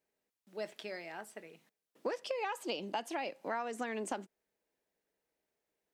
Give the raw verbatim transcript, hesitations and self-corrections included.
With curiosity. With curiosity. That's right. We're always learning something.